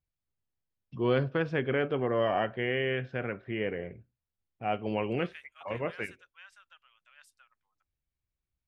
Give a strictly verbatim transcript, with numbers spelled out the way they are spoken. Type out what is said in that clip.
Huésped secreto, pero ¿a qué se refiere? ¿A como algún Ok, espía o ok, algo voy a así? hacerte, voy a hacer otra pregunta, voy a hacer otra pregunta.